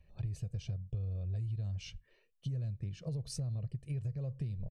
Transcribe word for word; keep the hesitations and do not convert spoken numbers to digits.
A részletesebb leírás, kijelentés azok számára, akit érdekel a téma.